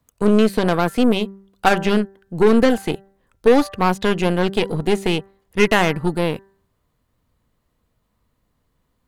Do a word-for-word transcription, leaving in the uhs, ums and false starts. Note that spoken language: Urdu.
انیس سو نواسی میں ارجن گوندل سے پوسٹ ماسٹر جنرل کے عہدے سے ریٹائرڈ ہو گئے۔